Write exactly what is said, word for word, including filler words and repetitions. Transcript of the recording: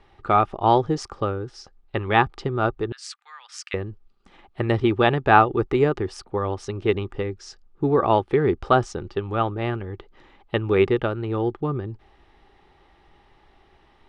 took off all his clothes and wrapped him up in a squirrel skin, and that he went about with the other squirrels and guinea pigs, who were all very pleasant and well-mannered, and waited on the old woman.